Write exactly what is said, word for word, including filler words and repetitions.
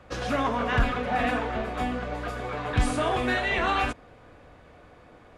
Drawn out of hell. So many hearts.